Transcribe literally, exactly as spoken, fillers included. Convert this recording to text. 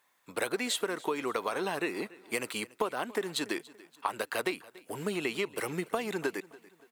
பிரகதீஸ்வரர் கோயிலோட வரலாறு எனக்கு இப்பதான் தெரிஞ்சது. அந்த கதை உண்மையிலேயே பிரமிப்பா இருந்தது.